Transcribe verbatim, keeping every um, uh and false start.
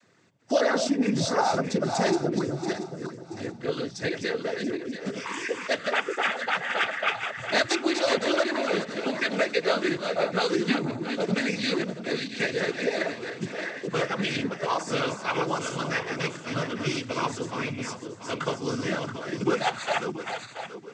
What else you need to slide to the table with? You're gonna take your lady. I think we should do it. We can make another, another you, a mini you, and you can't have that. But I mean, also, I don't want someone that can make another me, but also find a couple of them.